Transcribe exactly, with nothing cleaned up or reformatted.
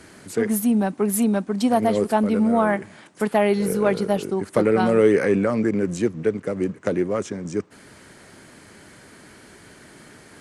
për gëzime, për gëzime, për gjithë ata që kanë ndihmuar për ta realizuar gjithashtu këtë. Falenderoj Ajlandin, e gjithë Blend Kalivacin, e gjithë